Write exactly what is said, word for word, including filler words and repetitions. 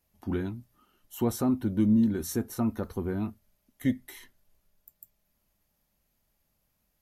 Poulain, soixante-deux mille sept cent quatre-vingts Cuques